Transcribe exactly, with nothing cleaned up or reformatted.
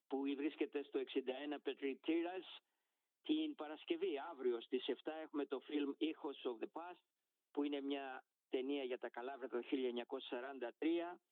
που βρίσκεται στο εξήντα ένα Πετριτήρας. Την Παρασκευή, αύριο στις επτά, έχουμε το φιλμ Ήχος of the Past, που είναι μια ταινία για τα Καλάβρια το χίλια εννιακόσια σαράντα τρία.